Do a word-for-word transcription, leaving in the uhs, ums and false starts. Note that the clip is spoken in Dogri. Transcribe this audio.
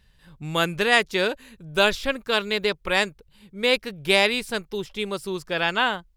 मंदरै च दर्शन करने दे परैंत्त में इक गैह्‌री संतुश्टी मसूस करा ना आं।